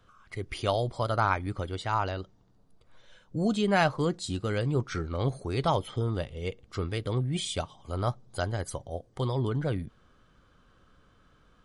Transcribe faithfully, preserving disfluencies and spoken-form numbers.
这瓢泼的大雨可就下来了。无计奈何，几个人就只能回到村尾，准备等雨小了呢咱再走，不能轮着雨。